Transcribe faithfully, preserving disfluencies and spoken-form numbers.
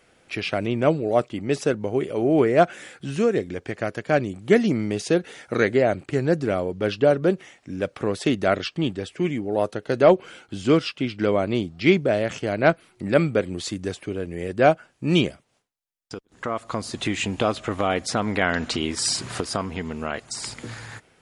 کێشانەی ناو وڵاتی میسر بەهۆی ئەوەیە زۆرێک لە پێکهاتەکانی گەلی میسر ڕێگەیان پێ نەدراوە بەشدار بن لە پرۆسەی داڕشتنی دەستوری وڵاتەکەدا و زۆر شتیش لەوانەی جێی بایەخیانە لەم بەرنووسی دەستورە نوێیەدا نییە. The draft constitution does provide some guarantees for some human rights.